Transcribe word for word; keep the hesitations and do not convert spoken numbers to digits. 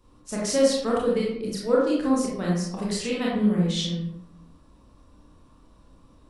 Success brought with it its worldly consequence of extreme admiration.